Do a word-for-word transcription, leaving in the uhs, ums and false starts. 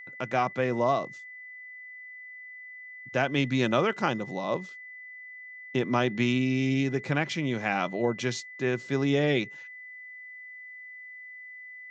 agape love. That may be another kind of love. It might be the connection you have, or just uh, philia.